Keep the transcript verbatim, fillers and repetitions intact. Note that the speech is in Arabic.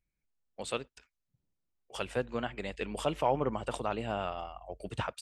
وصلت. مخالفات جناح جنايات، المخالفه عمر ما هتاخد عليها عقوبه حبس.